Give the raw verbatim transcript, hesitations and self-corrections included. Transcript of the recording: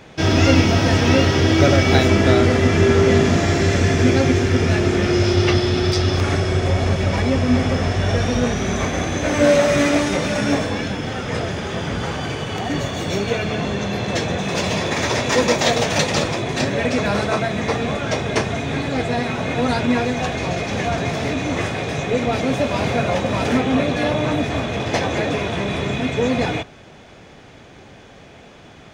और आदमी आगे एक बात से बात कर रहा हूँ, बाद में नहीं छोड़ दिया।